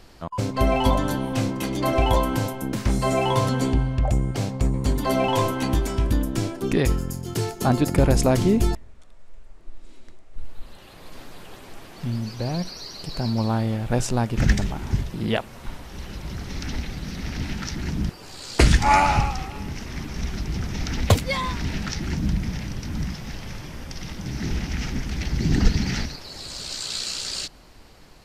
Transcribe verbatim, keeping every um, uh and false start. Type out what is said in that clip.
Oke, lanjut ke rest lagi. Ini back, kita mulai rest lagi teman-teman. Yap.